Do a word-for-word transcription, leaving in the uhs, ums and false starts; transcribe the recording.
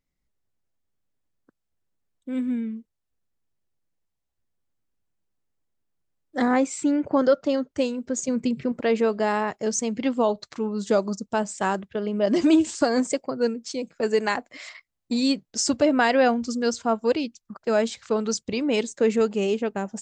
Uhum. Ai, sim, quando eu tenho tempo, assim, um tempinho pra jogar, eu sempre volto pros jogos do passado pra lembrar da minha infância, quando eu não tinha que fazer nada. E Super Mario é um dos meus favoritos, porque eu acho que foi um dos primeiros que eu joguei, jogava